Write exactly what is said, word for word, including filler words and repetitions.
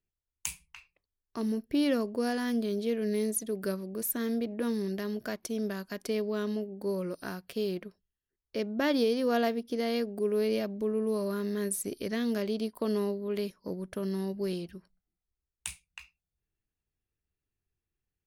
Omupiira ogwa langi enjeru n'enzirugavu gusambiddwa munda mu katimba akateebwamu ggoolo akeeru. Ebbali eri walabikirayo eggulu erya bbululu ow'amazzi era nga liriko n'obule obutono obweru.